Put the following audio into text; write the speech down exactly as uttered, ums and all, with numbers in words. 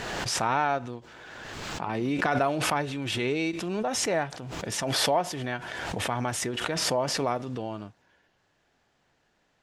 Assado. Aí cada um faz de um jeito, não dá certo. Eles são sócios, né? O farmacêutico é sócio lá do dono.